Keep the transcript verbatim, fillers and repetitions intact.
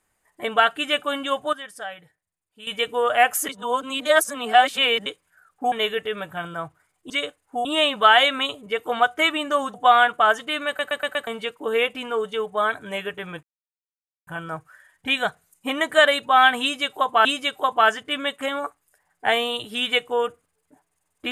ऐं बाक़ी जेको इन जो ऑपोजिट साइड ही जेको एक्स जो नीडस नी शेड हू नेगेटिव में खणंदा जे ईअं ई बाए में जेको मथे बि ईंदो हू पाण पॉजिटिव में ऐं जेको हेठि ईंदो हुजे हू पाण नेगेटिव में खणंदा। ठीकु आहे, हिन करे पाण ही जेको ही जेको पॉजिटिव में खयूं ऐं ही जेको